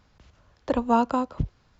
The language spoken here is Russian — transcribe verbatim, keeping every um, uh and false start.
трава как